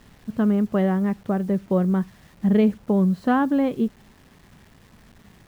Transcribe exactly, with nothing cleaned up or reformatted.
también puedan actuar de forma responsable y